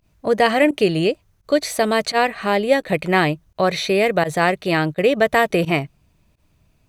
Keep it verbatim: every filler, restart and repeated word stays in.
उदाहरण के लिए, कुछ समाचार हालिया घटनाएँ और शेयर बाजार के आंकड़े बताते हैं।